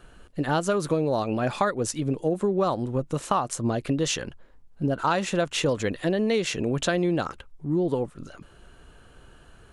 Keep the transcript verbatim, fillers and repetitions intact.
And as I was going along, my heart was even overwhelmed with the thoughts of my condition, and that I should have children, and a nation which I knew not, ruled over them.